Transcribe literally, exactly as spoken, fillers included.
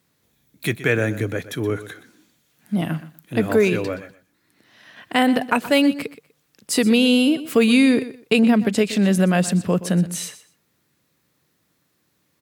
get better and go back to work. Yeah, in a agreed. healthier way. And I think, to me, for you, income protection is the most important